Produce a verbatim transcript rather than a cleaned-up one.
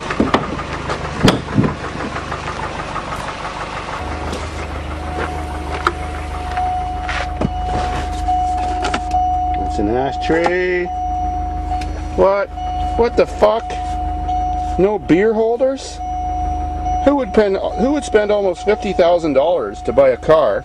It's an ashtray. What? What the fuck? No beer holders? Who would pen, who would spend almost fifty thousand dollars to buy a car